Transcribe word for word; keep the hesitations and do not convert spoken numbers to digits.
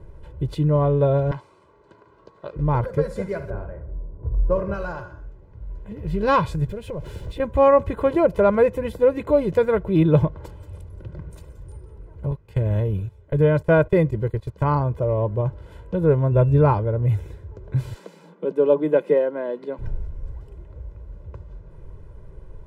vicino al, al market. Dove pensi di andare? Torna là. Rilassati, però insomma, sei un po' rompicoglione, te l'ha mai detto, te lo dico io, stai tranquillo. Ok, e dobbiamo stare attenti perché c'è tanta roba. Noi dovremmo andare di là veramente. Vedo la guida che è meglio.